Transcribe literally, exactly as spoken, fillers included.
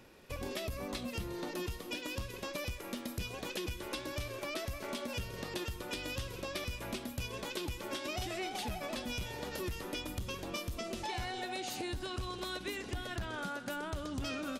Gelmiş duruna bir kara dağlı,